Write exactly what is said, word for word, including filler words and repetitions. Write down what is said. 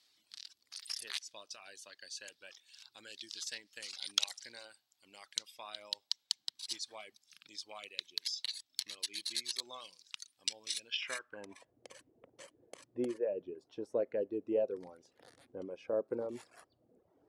hit spots of ice, like I said. But I'm going to do the same thing. I'm not going to I'm not going to file these wide these wide edges. I'm going to leave these alone. I'm only going to sharpen these edges, just like I did the other ones. And I'm going to sharpen them